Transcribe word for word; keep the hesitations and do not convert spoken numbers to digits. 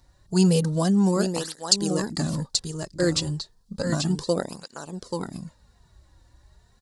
We made one more we made one to be let go, to be let go. Urgent, but urgent, not imploring, but not imploring.